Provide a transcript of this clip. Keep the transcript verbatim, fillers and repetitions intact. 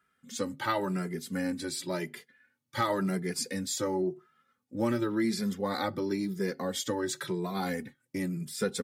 some power nuggets, man, just like power nuggets. And so one of the reasons why I believe that our stories collide in such a